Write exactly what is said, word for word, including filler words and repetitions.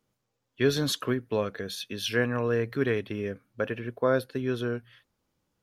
Using script blockers is generally a good idea, but it requires the user